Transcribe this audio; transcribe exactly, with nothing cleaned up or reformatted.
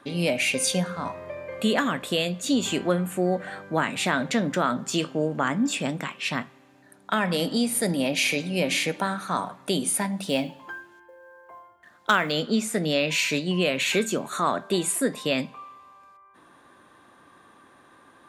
一月十七号，第二天继续温敷，晚上症状几乎完全改善。二零一四年十一月十八号，第三天。二零一四年十一月十九号，第四天。